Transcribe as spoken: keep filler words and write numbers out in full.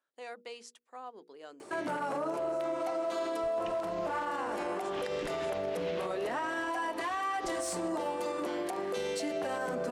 They are based probably on the...